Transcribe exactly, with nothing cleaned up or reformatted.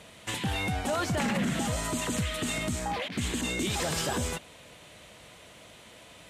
どうした？いい感じだ。